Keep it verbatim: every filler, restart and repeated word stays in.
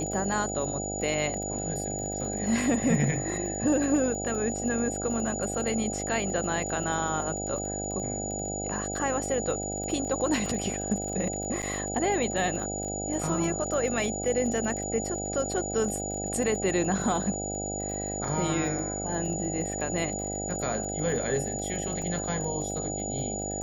いたなと思って。本当ですよね。そうですね。多分うちの息子もなんかそれに近いんじゃないかなと、こう、うん、いや会話してるとピンとこない時があってあれみたいな、いやそういうことを今言ってるんじゃなくてちょっとちょっとずれてるなっていう感じですかね。なんかいわゆるあれですね、抽象的な会話をした時に